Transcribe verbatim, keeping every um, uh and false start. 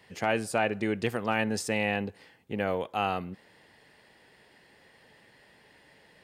try to decide to do a different line in the sand, you know, um,